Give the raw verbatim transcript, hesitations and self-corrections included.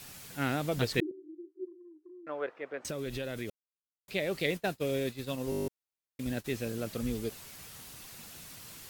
Ah, vabbè, sì. No, perché pensavo che già era arrivato. Ok, ok, intanto eh, ci sono lo in attesa dell'altro amico che